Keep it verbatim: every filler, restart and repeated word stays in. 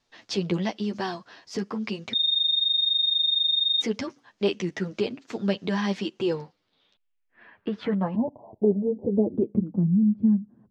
Trình Đốn lại yêu bào rồi cung kính thưa: Sư thúc, đệ tử Thường Tiễn phụng mệnh đưa hai vị tiểu. Y chưa nói hết, đột nhiên trên đại điện thần quái nghiêm trang,